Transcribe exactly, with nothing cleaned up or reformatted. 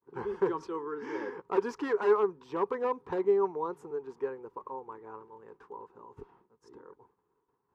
Jumps over his head. I just keep, I, I'm jumping him, pegging him once, and then just getting the, fu- oh my god, I'm only at twelve health. That's terrible.